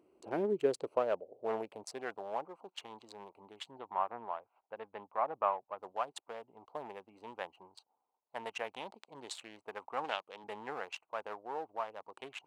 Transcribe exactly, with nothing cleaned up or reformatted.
Entirely justifiable when we consider the wonderful changes in the conditions of modern life that have been brought about by the widespread employment of these inventions, and the gigantic industries that have grown up and been nourished by their worldwide application.